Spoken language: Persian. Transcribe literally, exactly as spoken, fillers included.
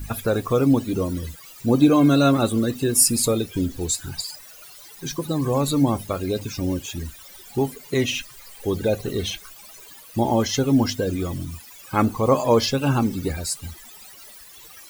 دفتر کار مدیر عامل. مدیر عاملم از اونایی که سی سال تو این پست هست. بهش گفتم راز موفقیت شما چیه؟ گفت عشق، قدرت عشق. ما عاشق مشتریامون، همکارا عاشق همدیگه هستن.